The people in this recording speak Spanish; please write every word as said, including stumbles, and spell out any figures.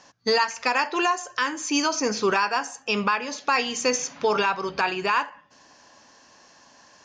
Las carátulas han sido censuradas en varios países por la brutalidad